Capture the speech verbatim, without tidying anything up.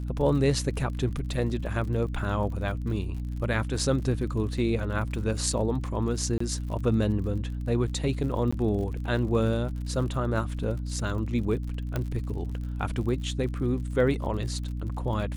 Upon this the captain pretended to have no power without me, but after some difficulty and after their solemn promises of amendment, they were taken on board and were, some time after, soundly whipped and pickled, after which they proved very honest and quiet